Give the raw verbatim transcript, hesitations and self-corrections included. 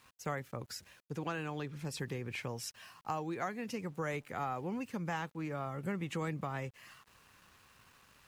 Sorry, folks, with the one and only Professor David Schultz. Uh, we are going to take a break. Uh, when we come back, we are going to be joined by